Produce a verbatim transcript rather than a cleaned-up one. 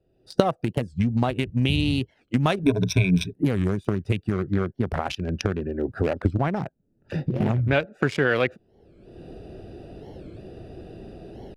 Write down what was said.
stuff because you might it may you might be able to change, you know, your sort of take your your your passion and turn it into a career, 'cause why not? You Yeah, know? that for sure, like